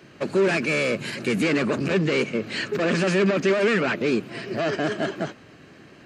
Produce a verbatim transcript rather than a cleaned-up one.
Locura que, que tiene, comprende. Por eso es el motivo de verlo aquí.